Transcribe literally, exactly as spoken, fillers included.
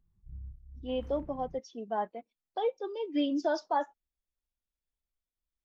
ये तो बहुत अच्छी बात है। पर तुम्हें ग्रीन सॉस पास्ता